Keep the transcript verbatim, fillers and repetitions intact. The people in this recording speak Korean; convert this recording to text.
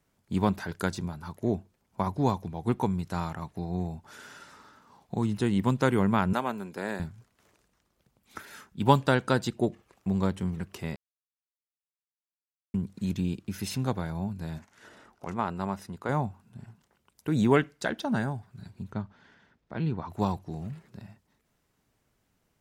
이번 달까지만 하고 와구와구 먹을 겁니다. 라고. 어, 이제 이번 달이 얼마 안 남았는데 이번 달까지 꼭 뭔가 좀 이렇게 일이 있으신가 봐요. 네. 얼마 안 남았으니까요. 네. 또 이월 짧잖아요. 네. 그러니까 빨리 와구와구 네.